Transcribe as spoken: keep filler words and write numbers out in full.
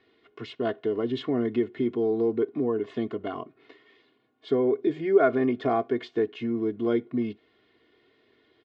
perspective. I just want to give people a little bit more to think about. So if you have any topics that you would like me